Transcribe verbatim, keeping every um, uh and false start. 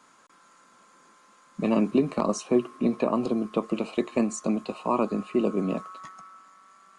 Wenn ein Blinker ausfällt, blinkt der andere mit doppelter Frequenz, damit der Fahrer den Fehler bemerkt.